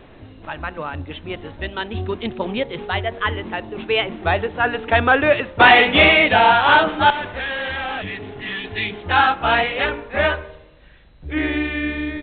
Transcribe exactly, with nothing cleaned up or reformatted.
Weil man nur angeschmiert ist, wenn man nicht gut informiert ist, weil das alles halb so schwer ist, weil das alles kein Malheur ist, weil jeder Amateur ist, fühlt sich dabei empört.